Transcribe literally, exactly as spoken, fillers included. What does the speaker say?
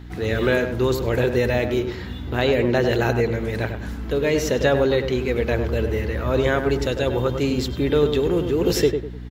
मेरा दोस्त ऑर्डर दे रहा है कि भाई अंडा जला देना मेरा, तो गाइस चाचा बोले ठीक है बेटा हम कर दे रहे हैं। और यहाँ पर चाचा बहुत ही स्पीडो जोरों जोरों से